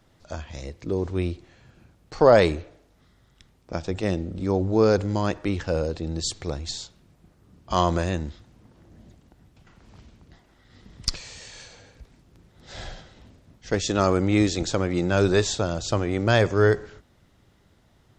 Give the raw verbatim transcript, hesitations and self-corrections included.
ahead. Lord, we pray that again your word might be heard in this place. Amen. Tracy and I were musing, some of you know this, uh, some of you may have re-